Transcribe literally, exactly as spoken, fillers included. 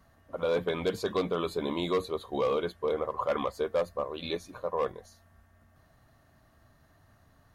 Para defenderse contra los enemigos, los jugadores pueden arrojar macetas, barriles y jarrones.